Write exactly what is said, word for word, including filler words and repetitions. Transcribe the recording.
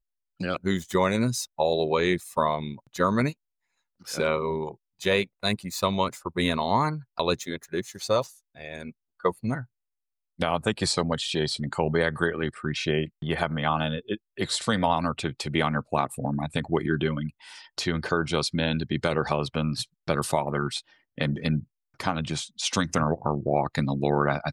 yeah. who's joining us all the way from Germany. Yeah. So, Jake, thank you so much for being on. I'll let you introduce yourself and go from there. No, thank you so much, Jason and Colby. I greatly appreciate you having me on, and it, it extreme honor to to be on your platform. I think what you're doing to encourage us men to be better husbands, better fathers, and and kind of just strengthen our, our walk in the Lord. I, I